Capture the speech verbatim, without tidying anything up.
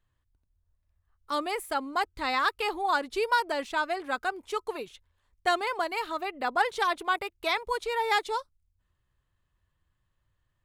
અમે સંમત થયા કે હું અરજીમાં દર્શાવેલ રકમ ચૂકવીશ. તમે મને હવે ડબલ ચાર્જ માટે કેમ પૂછી રહ્યા છો?